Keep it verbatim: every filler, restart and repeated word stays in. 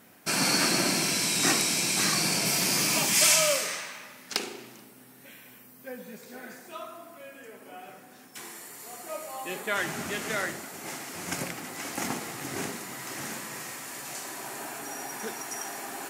Discharge. Stop the video, man. Discharge, discharge.